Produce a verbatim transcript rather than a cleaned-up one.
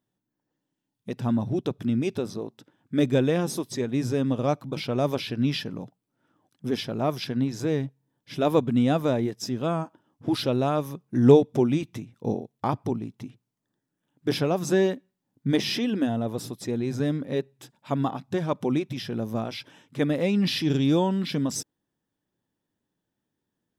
את המהות הפנימית הזאת מגלה הסוציאליזם רק בשלב השני שלו, ושלב שני זה, שלב הבנייה והיצירה, הוא שלב לא פוליטי או א-פוליטי. בשלב זה משיל מעליו הסוציאליזם את המעטה הפוליטי של לבש כמעין שריון שמס...